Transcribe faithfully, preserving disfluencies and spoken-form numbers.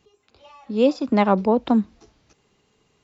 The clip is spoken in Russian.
ездить на работу